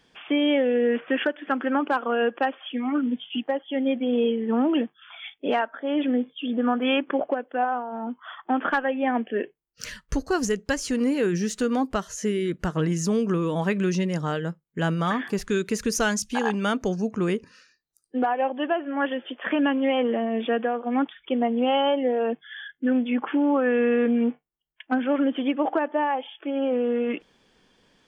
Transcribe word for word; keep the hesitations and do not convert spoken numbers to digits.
C'est euh, ce choix tout simplement par euh, passion. Je me suis passionnée des ongles et après je me suis demandé pourquoi pas en, en travailler un peu. Pourquoi vous êtes passionnée justement par ces, par les ongles en règle générale? La main, qu'est-ce que, qu'est-ce que ça inspire une main pour vous, Chloé? Bah alors de base, moi je suis très manuelle. J'adore vraiment tout ce qui est manuel. Donc du coup, euh, un jour je me suis dit pourquoi pas acheter euh,